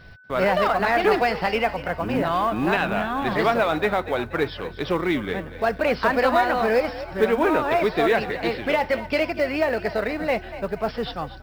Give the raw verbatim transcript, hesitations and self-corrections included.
Vale. De comer, no, no pueden salir a comprar comida. No, nada. No, Les llevas la bandeja cual preso. Es horrible. Bueno, ¿cuál preso? Pero tomado... bueno, pero es... Pero, pero bueno, no te fuiste de viaje. Eh, espérate, ¿querés que te diga lo que es horrible? Lo que pasé yo.